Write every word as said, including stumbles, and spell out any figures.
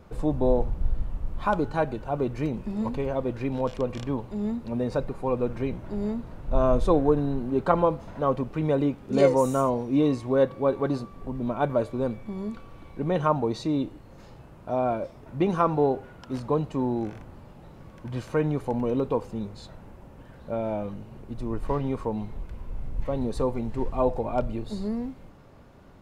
Football, have a target, have a dream, mm-hmm. okay? Have a dream what you want to do, mm-hmm. and then start to follow that dream. Mm-hmm. uh, so when you come up now to Premier League level yes. now, here's where, what, what is would be my advice to them. Mm-hmm. Remain humble. You see, uh, being humble is going to refrain you from a lot of things. Um, it will refrain you from finding yourself into alcohol abuse. Mm-hmm.